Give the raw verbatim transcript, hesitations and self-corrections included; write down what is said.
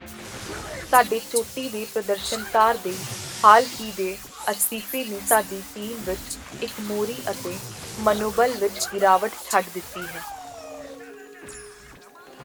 ਸਾਡੇ ਚੋਟੀ ਦੇ ਪ੍ਰਦਰਸ਼ਨਕਾਰ ਦੇ ਹਾਲ ਹੀ ਦੇ ਅਸਤੀਫੇ ਨੇ ਸਾਡੀ ਟੀਮ ਵਿੱਚ ਇੱਕ ਮੋਰੀ ਅਤੇ ਮਨੋਬਲ ਵਿੱਚ ਗਿਰਾਵਟ ਛੱਡ ਦਿੱਤੀ ਹੈ।